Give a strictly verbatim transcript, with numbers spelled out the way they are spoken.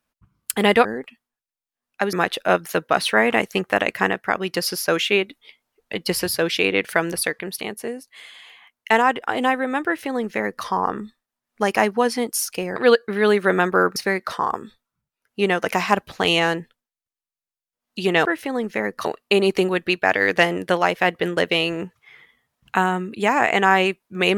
And I don't I was much of the bus ride. I think that I kind of probably disassociated disassociated from the circumstances. And I and I remember feeling very calm. Like I wasn't scared. Really really remember it was very calm. You know, like I had a plan. You know, I remember feeling very calm. Anything would be better than the life I'd been living. Um, yeah, and I made